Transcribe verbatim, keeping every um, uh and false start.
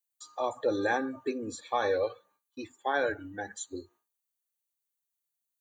After Lanting's hire, he fired Maxwell.